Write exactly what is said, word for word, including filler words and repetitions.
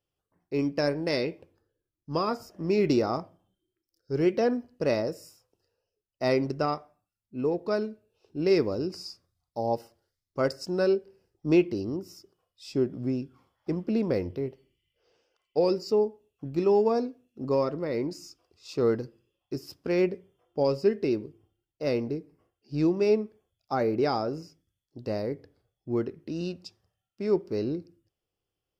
internet, mass media, written press, and the local levels of personal meetings should be implemented. Also, global governments should spread positive and humane ideas that would teach people